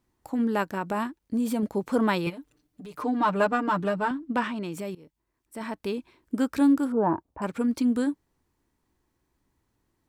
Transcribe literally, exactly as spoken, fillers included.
खमला गाबआ निजोमखौ फोरमायो, बिखौ माब्लाबा माब्लाबा बाहायनाय जायो, जाहाते गोख्रों गोहोआ फारफ्रोमथिंबो